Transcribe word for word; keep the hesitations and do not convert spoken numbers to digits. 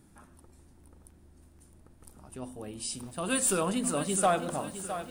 好，就回心。所以水溶性、脂溶性稍微不同。